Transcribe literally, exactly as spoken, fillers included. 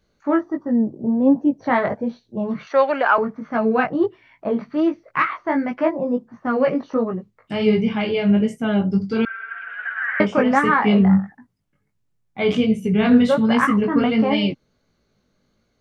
فرصة ان إن انتي تشغ- تش... يعني في شغل او تسوقي. الفيس احسن مكان انك تسوقي لشغلك. ايوه دي حقيقة، انا لسه الدكتورة قالت لي نفس كلها الكلمة. لا، قالت لي انستجرام مش بالظبط مناسب احسن لكل مكان. الناس.